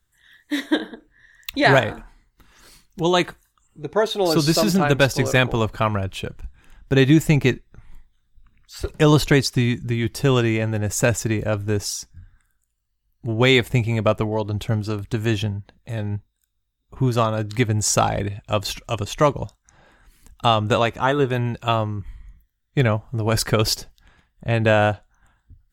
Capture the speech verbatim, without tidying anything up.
Yeah. Right. Well, like the personal. So is this isn't the best political. example of comradeship, but I do think it so, illustrates the the utility and the necessity of this way of thinking about the world in terms of division and who's on a given side of of a struggle. Um, that like I live in, um, you know, on the West Coast, and uh,